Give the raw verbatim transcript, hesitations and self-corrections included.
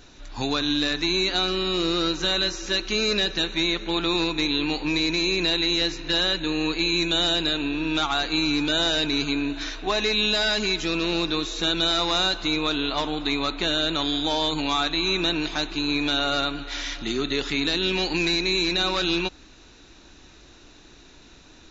هو الذي أنزل السكينة في قلوب المؤمنين ليزدادوا إيمانا مع إيمانهم ولله جنود السماوات والأرض وكان الله عليما حكيما ليدخل المؤمنين والمؤمنين